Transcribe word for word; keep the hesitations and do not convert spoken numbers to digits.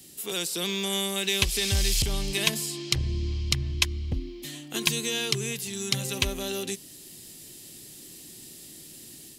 For some more, they hope they're not the strongest. And to get with you, not survive all the